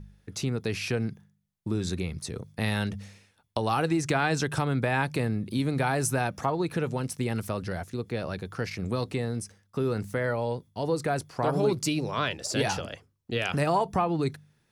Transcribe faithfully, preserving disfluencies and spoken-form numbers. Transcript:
a team that they shouldn't lose a game to. And a lot of these guys are coming back, and even guys that probably could have went to the N F L draft. You look at like a Christian Wilkins, Cleveland Farrell, all those guys probably... Their whole D-line, essentially. Yeah. yeah. They all probably